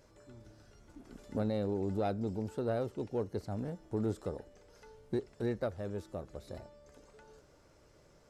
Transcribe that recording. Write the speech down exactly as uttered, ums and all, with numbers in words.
मैंने वो जो आदमी गुमशुदा है उसको कोर्ट के सामने प्रोड्यूस करो, रिट ऑफ हैबियस कॉर्पस है।